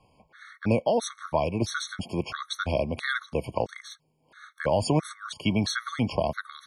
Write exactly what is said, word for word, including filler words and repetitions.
and they also provided assistance to the trucks that had mechanical difficulties. They also enforced keeping civilian traffic off